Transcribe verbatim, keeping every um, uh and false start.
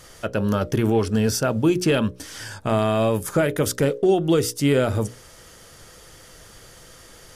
на тревожные события в Харьковской области.